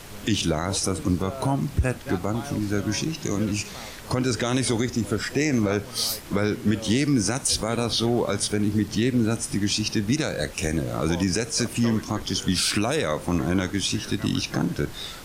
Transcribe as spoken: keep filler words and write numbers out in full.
ich las das und war komplett gebannt von dieser Geschichte und ich konnte es gar nicht so richtig verstehen, weil, weil mit jedem Satz war das so, als wenn ich mit jedem Satz die Geschichte wiedererkenne. Also die Sätze fielen praktisch wie Schleier von einer Geschichte, die ich kannte.